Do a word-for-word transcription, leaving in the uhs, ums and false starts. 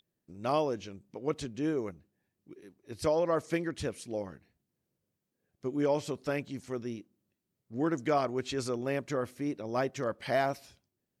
knowledge and but what to do, and it's all at our fingertips, Lord. But we also thank you for the Word of God, which is a lamp to our feet, a light to our path.